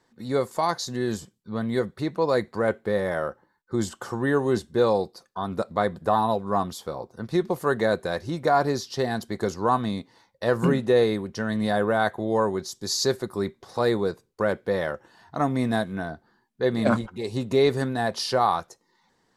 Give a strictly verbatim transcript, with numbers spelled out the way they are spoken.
You have Fox News, when you have people like Bret Baier, whose career was built on by Donald Rumsfeld. And people forget that. He got his chance because Rummy, every day during the Iraq War, would specifically play with Bret Baier. I don't mean that in a... I mean, yeah. he he gave him that shot.